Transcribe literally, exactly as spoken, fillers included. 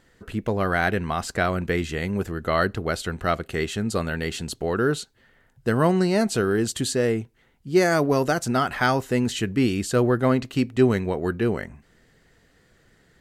people are at in Moscow and Beijing with regard to Western provocations on their nation's borders, their only answer is to say, yeah, well, that's not how things should be, so we're going to keep doing what we're doing.